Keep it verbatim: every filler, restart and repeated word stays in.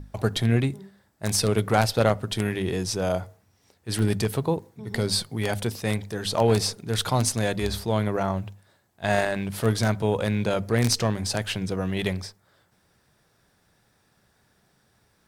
opportunity. And so to grasp that opportunity is uh, is really difficult mm-hmm. because we have to think there's always, there's constantly ideas flowing around. And for example, in the brainstorming sections of our meetings,